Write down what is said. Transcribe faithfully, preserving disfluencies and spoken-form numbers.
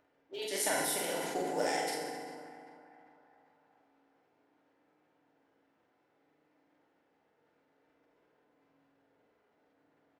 一直想去那个瀑布来着。